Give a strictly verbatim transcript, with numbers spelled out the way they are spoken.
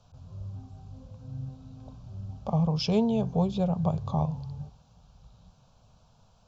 погружение в озеро байкал